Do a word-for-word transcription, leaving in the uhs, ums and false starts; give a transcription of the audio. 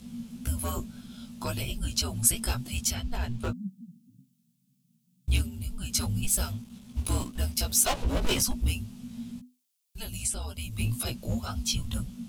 Từ vợ, có lẽ người chồng sẽ cảm thấy chán nản và nhưng nếu người chồng nghĩ rằng vợ đang chăm sóc bố mẹ giúp mình là lý do để mình phải cố gắng chịu đựng.